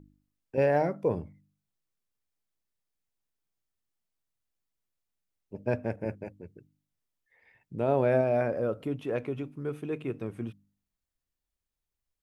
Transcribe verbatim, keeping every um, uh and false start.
É, pô. Não, é, é, é o que eu, di- é que eu digo pro meu filho aqui. Eu tenho um filho.